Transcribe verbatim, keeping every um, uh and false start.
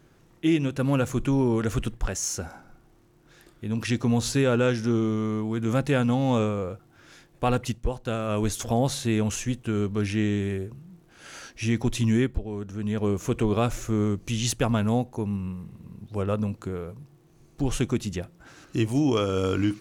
et notamment la photo, la photo de presse. Et donc j'ai commencé à l'âge de, ouais, de vingt et un ans euh, par la petite porte à, à Ouest-France, et ensuite euh, bah, j'ai, j'ai continué pour devenir euh, photographe euh, pigiste permanent, comme voilà donc euh, pour ce quotidien. Et vous, euh, Luc,